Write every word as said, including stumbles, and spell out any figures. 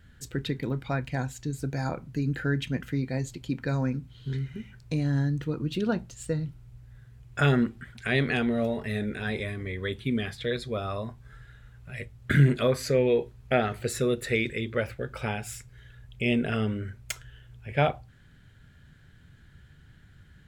This particular podcast is about the encouragement for you guys to keep going. Mm-hmm. And what would you like to say? Um, I am Amaral, and I am a Reiki master as well. I also uh, facilitate a breathwork class, and um, I got